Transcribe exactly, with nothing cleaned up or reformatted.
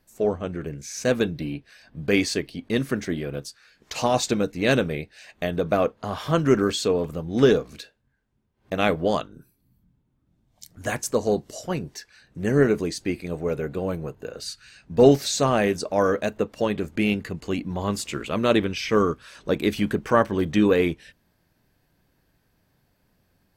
four hundred seventy basic infantry units, tossed them at the enemy, and about a hundred or so of them lived. And I won. That's the whole point, narratively speaking, of where they're going with this. Both sides are at the point of being complete monsters. I'm not even sure, like, if you could properly do a